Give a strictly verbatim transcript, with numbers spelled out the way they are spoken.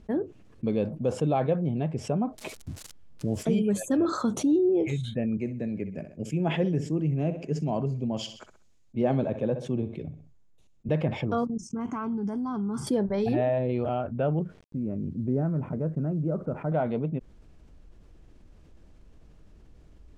ها؟ بجد. بس اللي عجبني هناك السمك، وفي ايوه السمك خطير. جدا جدا جدا، وفي محل سوري هناك اسمه عروس دمشق، بيعمل اكلات سوري وكده. ده كان حلو اه الصراحه. سمعت عنه، ده اللي على الناصية باين. ايوه ده بص، يعني بيعمل حاجات هناك، دي اكتر حاجه عجبتني.